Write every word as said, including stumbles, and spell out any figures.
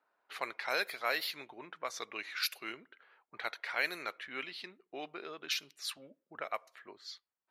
von kalkreichem Grundwasser durchströmt und hat keinen natürlichen oberirdischen Zu- oder Abfluss.